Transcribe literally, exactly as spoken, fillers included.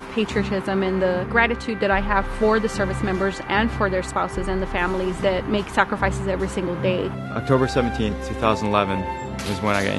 patriotism and the gratitude that I have for the service members and for their spouses and the families that make sacrifices every single day. October seventeenth, two thousand eleven was when I got